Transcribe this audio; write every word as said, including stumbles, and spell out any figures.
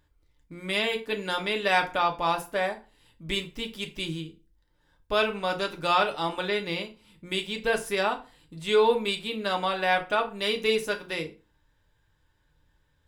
में इक नमें लैपटाप आस्तै विनती कीती ही पर मददगार अमले ने मिगी दस्सेआ जे ओह् मिगी नमां लैपटाप नेईं देई सकदे।